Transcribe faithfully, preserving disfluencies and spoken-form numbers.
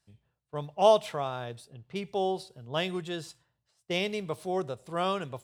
from all tribes and peoples and languages, standing before the throne and before